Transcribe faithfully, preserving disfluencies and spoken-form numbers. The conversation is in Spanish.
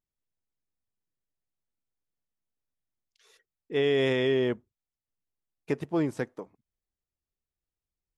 Eh, ¿Qué tipo de insecto?